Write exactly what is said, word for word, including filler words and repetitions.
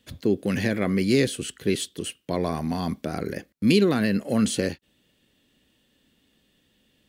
kun Herramme Jeesus Kristus palaa maan päälle? Millainen on se